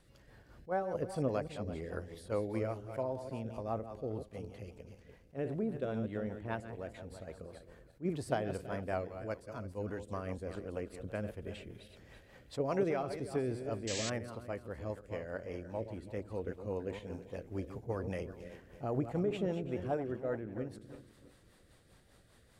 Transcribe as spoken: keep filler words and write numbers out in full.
Well, it's an election year, so we have all seen a lot of polls being taken. And as we've done during past election cycles, we've decided to find out what's on voters' minds as it relates to benefit issues. So under the auspices of the Alliance to Fight for Healthcare, a multi-stakeholder coalition that we coordinate, uh, we commissioned the highly regarded Winston